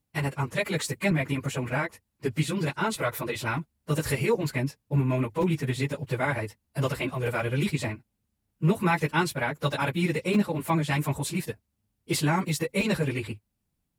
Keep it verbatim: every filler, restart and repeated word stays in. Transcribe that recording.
En het aantrekkelijkste kenmerk die een persoon raakt, de bijzondere aanspraak van de islam, dat het geheel ontkent om een monopolie te bezitten op de waarheid en dat er geen andere ware religie zijn. Nog maakt het aanspraak dat de Arabieren de enige ontvanger zijn van Gods liefde. Islam is de enige religie.